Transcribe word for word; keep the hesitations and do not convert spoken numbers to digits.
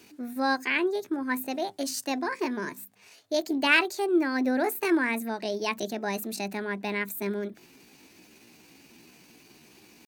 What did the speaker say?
واقعا یک محاسبه اشتباه ماست. یک درک نادرست ما از واقعیتی که باعث میشه اعتماد به نفسمون